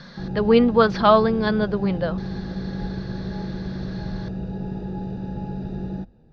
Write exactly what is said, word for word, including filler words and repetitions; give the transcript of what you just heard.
The wind was howling under the window.